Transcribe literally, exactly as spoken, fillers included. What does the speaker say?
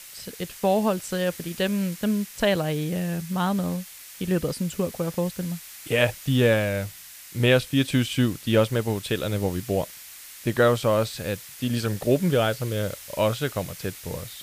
et forhold til, fordi dem, dem taler I uh, meget med i løbet af sådan en tur, kunne jeg forestille mig. Ja, de er med os fireogtyve syv, de er også med på hotellerne, hvor vi bor. Det gør jo så også, at de ligesom gruppen, vi rejser med, også kommer tæt på os.